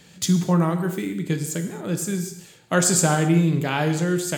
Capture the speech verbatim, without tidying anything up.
to pornography, because it's like, no, this is our society and guys are